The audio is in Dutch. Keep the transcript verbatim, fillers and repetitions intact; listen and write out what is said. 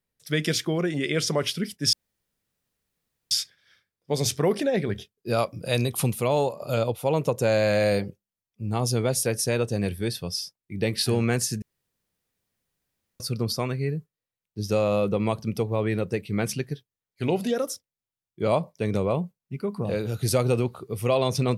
twee keer scoren in je eerste match terug. Het is... was een sprookje eigenlijk. Ja, en ik vond vooral uh, opvallend dat hij na zijn wedstrijd zei dat hij nerveus was. Ik denk zo ja. mensen die... dat soort omstandigheden. Dus dat, dat maakt hem toch wel weer dat denk menselijker. Geloofde jij dat? Ja, ik denk dat wel. Ik ook wel. Uh, je zag dat ook vooral aan zijn